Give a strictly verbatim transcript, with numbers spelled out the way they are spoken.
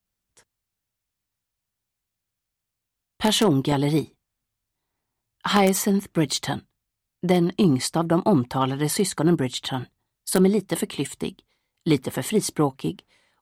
Persongalleri. Hyacinth Bridgerton, den yngsta av de omtalade syskonen Bridgerton, som är lite för klyftig, lite för frispråkig